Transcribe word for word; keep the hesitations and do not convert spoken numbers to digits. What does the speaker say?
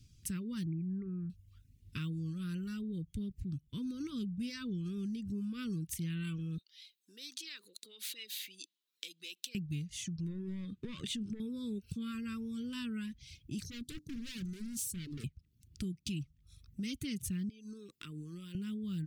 tá wà nínú àwòrán aláwọ̀ purple. Ọmọ náà gbé àwòrán onígun márùn-ún ti ara wọn. Méjì àkọ́kọ́ fẹ́ fi ẹ̀gbẹ́kẹ̀gbẹ́ ṣùgbọ́n wọn ṣùgbọ́n wọn ò kan ara wọn lára. Ìkan tó kù wà ní ìsàlẹ̀ tòkè. Mẹ́tẹ̀ẹ̀ta nínú àwòrán aláwọ̀